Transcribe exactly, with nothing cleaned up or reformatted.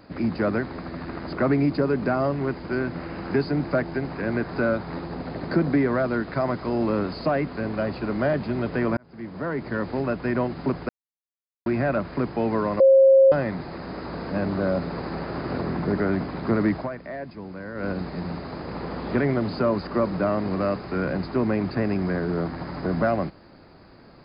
each other, scrubbing each other down with uh, disinfectant, and it uh, could be a rather comical uh, sight, and I should imagine that they will have to be very careful that they don't flip that. We had a flip over on a line, and uh, they're going to be quite agile there uh, in getting themselves scrubbed down without uh, and still maintaining their, uh, their balance.